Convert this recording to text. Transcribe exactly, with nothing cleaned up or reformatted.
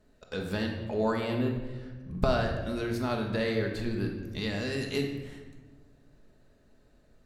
event oriented, but there's not a day or two that, yeah, it, it